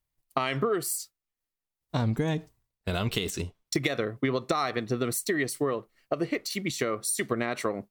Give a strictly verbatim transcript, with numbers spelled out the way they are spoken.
I'm Bruce. I'm Greg. And I'm Casey. Together, we will dive into the mysterious world of the hit T V show Supernatural.